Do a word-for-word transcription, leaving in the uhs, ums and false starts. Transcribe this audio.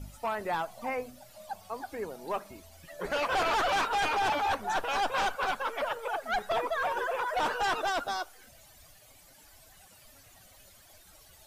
find out, hey, I'm feeling lucky.